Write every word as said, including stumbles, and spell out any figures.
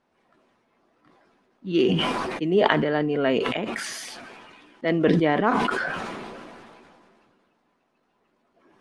Y. Ini adalah nilai X dan berjarak